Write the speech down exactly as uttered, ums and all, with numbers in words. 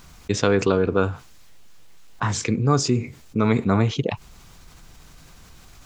Es saber la verdad. Ah, es que no, sí, no me, no me gira.